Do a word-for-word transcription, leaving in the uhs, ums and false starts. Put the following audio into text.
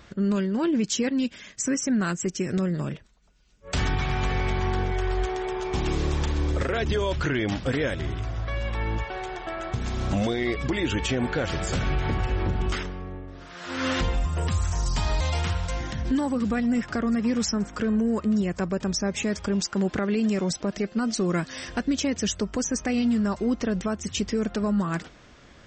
ноль ноль, вечерний с восемнадцати ноль ноль. Радио Крым Реалии. Мы ближе, чем кажется. Новых больных коронавирусом в Крыму нет. Об этом сообщают в Крымском управлении Роспотребнадзора. Отмечается, что по состоянию на утро двадцать четвёртого марта